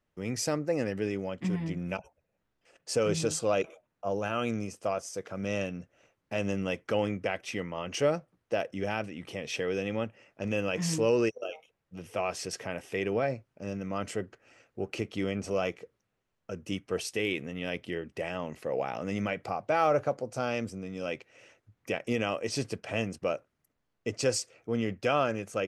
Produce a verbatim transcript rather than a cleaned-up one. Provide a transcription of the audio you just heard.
doing something and they really want you mm-hmm. to do nothing. So mm-hmm. it's just like allowing these thoughts to come in and then like going back to your mantra that you have that you can't share with anyone. And then like mm-hmm. slowly like the thoughts just kind of fade away. And then the mantra will kick you into like a deeper state. And then you're like, you're down for a while. And then you might pop out a couple times and then you're like, you know, it just depends. But it just, when you're done, it's like,